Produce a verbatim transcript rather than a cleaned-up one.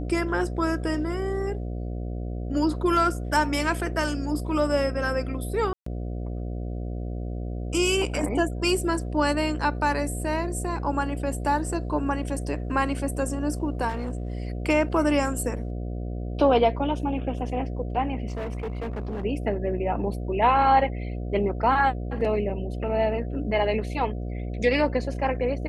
¿Qué más puede tener? Músculos, también afecta el músculo de, de la deglución. Y okay. Estas mismas pueden aparecerse o manifestarse con manifest- manifestaciones cutáneas. ¿Qué podrían ser? Tú, ya con las manifestaciones cutáneas y esa descripción que tú me diste de debilidad muscular, del miocardio y los músculos de, de, de la deglución, yo digo que eso es característico